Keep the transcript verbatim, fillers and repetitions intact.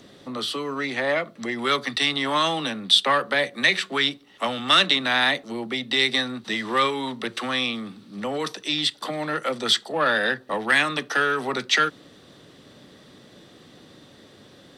on the sewer rehab. We will continue on and start back next week. On Monday night, we'll be digging the road between northeast corner of the square around the curve with a church.